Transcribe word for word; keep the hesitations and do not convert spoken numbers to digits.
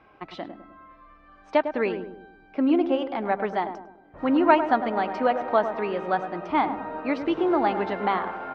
Action. Step three. Communicate and represent. When you write something like two x plus three is less than ten, you're speaking the language of math.